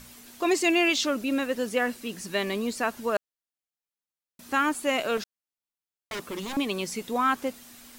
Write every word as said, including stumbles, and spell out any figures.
Komisioneri i shërbimeve të zjarr fiksve në New South Wales tha se është krijimin e një situate